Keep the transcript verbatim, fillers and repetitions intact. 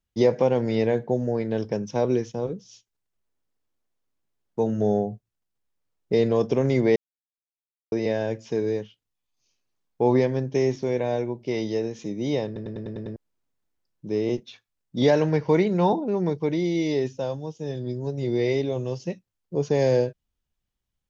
ya para mí era como inalcanzable, ¿sabes? Como en otro nivel podía acceder. Obviamente eso era algo que ella decidía, ¿no? De hecho. Y a lo mejor y no, a lo mejor y estábamos en el mismo nivel o no sé. O sea,